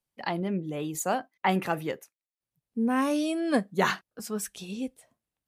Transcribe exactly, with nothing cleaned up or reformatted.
mit einem Laser eingraviert. Nein! Ja. Sowas geht?